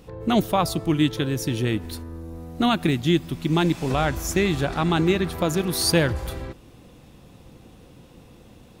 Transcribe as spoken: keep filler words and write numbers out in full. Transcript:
Não faço política desse jeito. Não acredito que manipular seja a maneira de fazer o certo.